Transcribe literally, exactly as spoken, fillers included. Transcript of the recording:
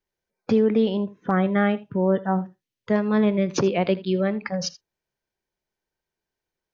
relatively infinite pool of thermal energy at a given constant